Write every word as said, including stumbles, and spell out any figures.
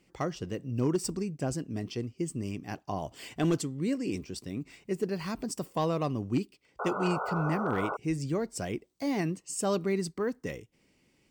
parsha that noticeably doesn't mention his name at all. And what's really interesting is that it happens to fall out on the week that we commemorate his yortzeit and celebrate his birthday.